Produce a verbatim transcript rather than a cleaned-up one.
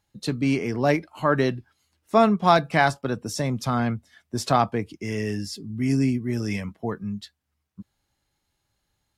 to be a lighthearted, fun podcast, but at the same time, this topic is really, really important.